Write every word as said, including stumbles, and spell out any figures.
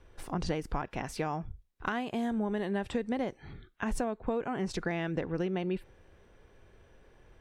on today's podcast, y'all. I am woman enough to admit it. I saw a quote on Instagram that really made me